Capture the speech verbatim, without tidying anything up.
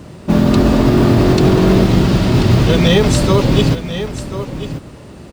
Wir nehmen es dort nicht, wir nehmen es dort nicht.